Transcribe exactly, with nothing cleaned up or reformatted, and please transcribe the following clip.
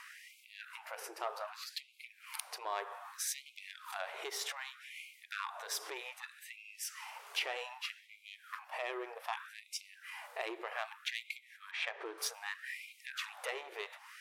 interesting times. I was just talking to my senior uh, history about the speed that things change, comparing the fact that you know, Abraham and Jacob were shepherds, and then actually David